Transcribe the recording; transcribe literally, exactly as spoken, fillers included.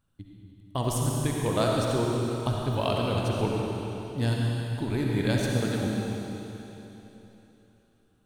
അവസാനത്തെ കൊടാക് സ്റ്റോർ അതിന്റെ വാതിലടച്ചപ്പോൾ ഞാൻ കുറെ നിരാശ നിറഞ്ഞു.